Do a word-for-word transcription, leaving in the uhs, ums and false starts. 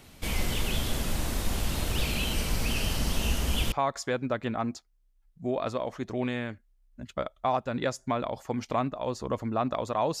Parks werden da genannt, wo also auch die Drohne dann erstmal auch vom Strand aus oder vom Land aus raus